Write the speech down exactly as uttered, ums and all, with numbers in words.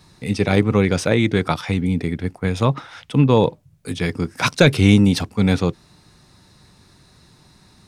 이제 라이브러리가 쌓이기도 했고 아카이빙이 되기도 했고 해서 좀 더 이제 그 각자 개인이 접근해서